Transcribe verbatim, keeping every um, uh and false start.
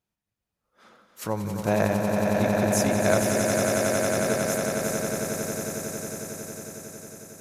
From there, you could see everything.